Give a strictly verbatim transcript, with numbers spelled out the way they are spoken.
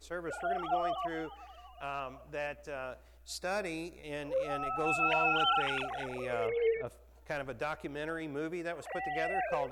service, we're going to be going through um, that uh, study, and, and it goes along with a, a, uh, a kind of a documentary movie that was put together called